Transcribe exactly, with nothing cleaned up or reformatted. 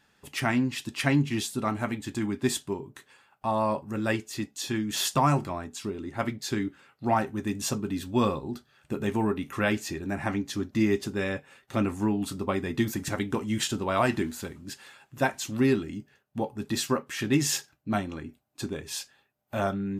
change. The changes that I'm having to do with this book are related to style guides, really, having to write within somebody's world that they've already created and then having to adhere to their kind of rules and the way they do things, having got used to the way I do things. That's really what the disruption is mainly to this. Um,